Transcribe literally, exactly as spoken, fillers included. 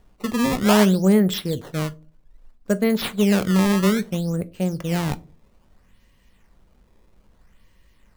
She did not mind the wind, she had said, but then she did not mind anything when it came to that.